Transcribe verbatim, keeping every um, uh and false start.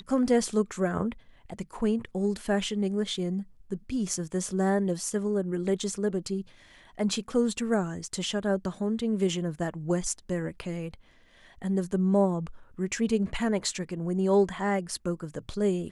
The Comtesse looked round at the quaint old-fashioned English inn, the peace of this land of civil and religious liberty, and she closed her eyes to shut out the haunting vision of that west barricade, and of the mob retreating panic-stricken when the old hag spoke of the plague.